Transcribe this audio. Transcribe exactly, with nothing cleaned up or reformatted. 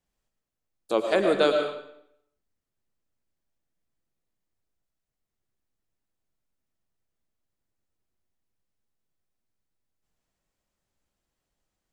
طب حلو ده.